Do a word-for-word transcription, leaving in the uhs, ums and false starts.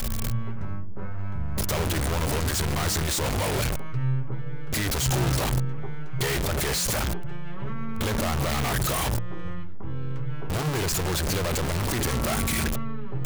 Talutin huonovointisen naiseni sohvalle. Kiitos kulta. Eipä kestä. Lepään vähän aikaa. Mun mielestä voisit levätä vähän pitempäänkin.